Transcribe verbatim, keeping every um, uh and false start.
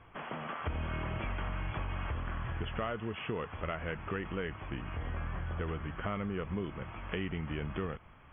The strides were short, but I had great leg speed. There was economy of movement, aiding the endurance.